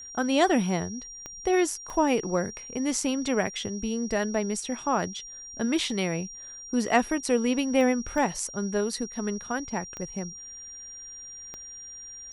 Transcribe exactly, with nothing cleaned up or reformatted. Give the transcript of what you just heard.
On the other hand, there is quiet work in the same direction being done by Mister Hodge, a missionary, whose efforts are leaving their impress on those who come in contact with him.